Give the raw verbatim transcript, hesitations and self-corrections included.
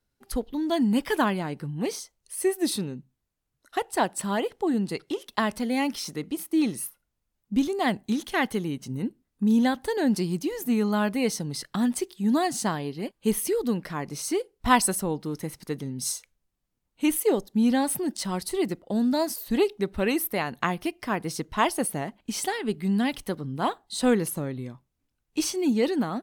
toplumda ne kadar yaygınmış siz düşünün. Hatta tarih boyunca ilk erteleyen kişi de biz değiliz. Bilinen ilk erteleyicinin milattan önce yedi yüzlü yıllarda yaşamış antik Yunan şairi Hesiod'un kardeşi Perses olduğu tespit edilmiş. Hesiod mirasını çarçur edip ondan sürekli para isteyen erkek kardeşi Perses'e İşler ve Günler kitabında şöyle söylüyor. İşini yarına,